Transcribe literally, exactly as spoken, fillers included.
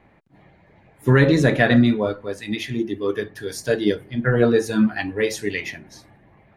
Furedi's academic work was initially devoted to a study of imperialism and race relations.